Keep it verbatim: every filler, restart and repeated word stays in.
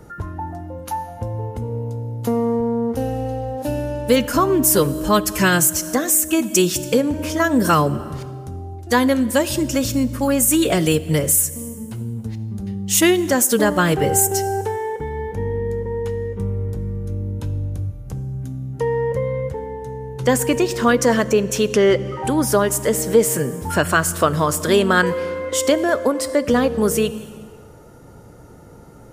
Willkommen zum Podcast Das Gedicht im Klangraum, deinem wöchentlichen Poesieerlebnis. Schön, dass du dabei bist. Das Gedicht heute hat den Titel Du sollst es wissen, verfasst von Horst Rehmann, Stimme und Begleitmusik